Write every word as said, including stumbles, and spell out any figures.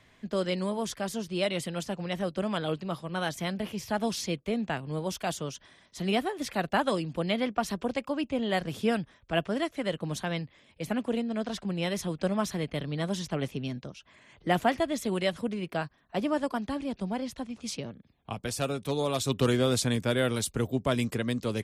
De nuevos casos diarios en nuestra comunidad autónoma. En la última jornada se han registrado setenta nuevos casos. Sanidad ha descartado imponer el pasaporte COVID en la región para poder acceder, como saben, están ocurriendo en otras comunidades autónomas a determinados establecimientos. La falta de seguridad jurídica ha llevado a Cantabria a tomar esta decisión. A pesar de todo, a las autoridades sanitarias les preocupa el incremento de